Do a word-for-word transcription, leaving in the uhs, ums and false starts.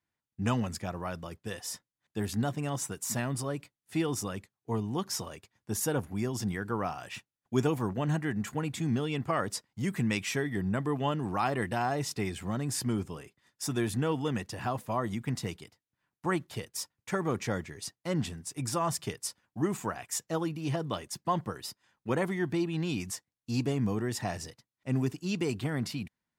No one's got a ride like this. There's nothing else that sounds like, feels like, or looks like the set of wheels in your garage. With over one hundred twenty-two million parts, you can make sure your number one ride or die stays running smoothly. So there's no limit to how far you can take it. Brake kits, turbochargers, engines, exhaust kits, roof racks, L E D headlights, bumpers, whatever your baby needs, eBay Motors has it. And with eBay Guaranteed,